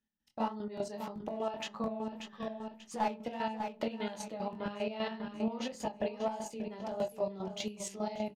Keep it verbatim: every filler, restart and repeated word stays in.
pánom Jozefom Poláčkom zajtra trinásteho mája môže sa prihlásiť na telefónnom čísle